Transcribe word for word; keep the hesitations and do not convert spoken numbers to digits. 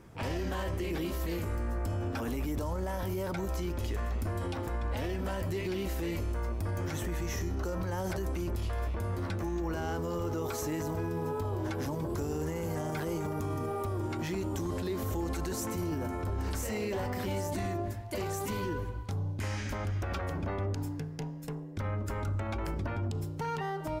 Elle m'a dégriffé, relégué dans l'arrière-boutique. Elle m'a dégriffé, je suis fichu comme l'as de pique. Pour la mode hors saison, j'en connais un rayon. J'ai toutes les fautes de style, c'est la crise du textile.